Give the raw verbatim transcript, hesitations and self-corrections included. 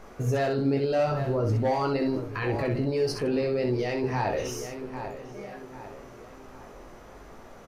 Zell Miller was born in and continues to live in Young Harris.